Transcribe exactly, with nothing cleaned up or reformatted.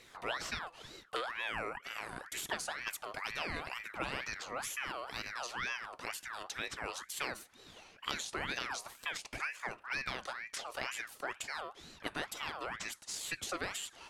Discussing its provider and granted to us now and as now past the Titans itself. I started as the first platform in two thousand fourteen, and by the time there were just six of us,